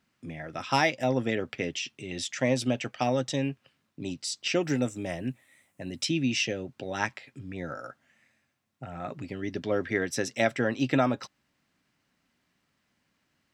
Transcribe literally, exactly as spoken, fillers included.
Mare. The high elevator pitch is Transmetropolitan meets Children of Men and the T V show Black Mirror. Uh, we can read the blurb here. It says, after an economic